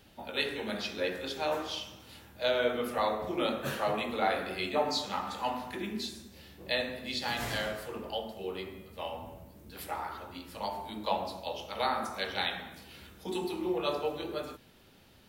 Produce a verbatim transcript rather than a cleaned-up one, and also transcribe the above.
Regio-manager Leger des Heils. Uh, mevrouw Koenen, mevrouw Nicolai en de heer Jansen namens ambtelijke dienst. En die zijn er voor de beantwoording van de vragen die vanaf uw kant als raad er zijn. Goed om te benoemen dat we op dit moment